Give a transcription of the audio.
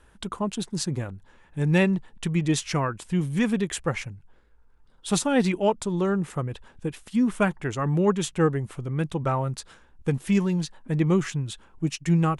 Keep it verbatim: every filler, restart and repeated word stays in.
to consciousness again, and then to be discharged through vivid expression. Society ought to learn from it that few factors are more disturbing for the mental balance than feelings and emotions which do not